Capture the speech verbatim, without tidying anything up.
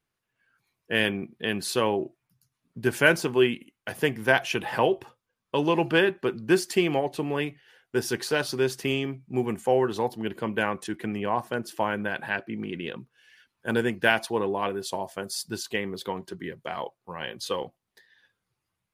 And and so defensively, I think that should help a little bit. But this team ultimately, the success of this team moving forward is ultimately going to come down to, can the offense find that happy medium? And I think that's what a lot of this offense, this game is going to be about, Ryan. So